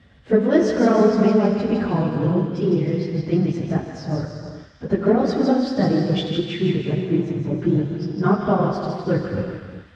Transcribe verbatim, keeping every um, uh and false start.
Frivolous girls may like to be called little dears and things of that sort, but the girls who love study wish to be treated like reasonable beings, not dolls to flirt with.